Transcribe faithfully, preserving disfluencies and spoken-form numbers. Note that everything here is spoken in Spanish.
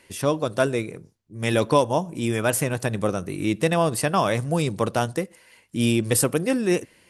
Yo con tal de que me lo como y me parece que no es tan importante. Y Tenenbaum decía, no, es muy importante. Y me sorprendió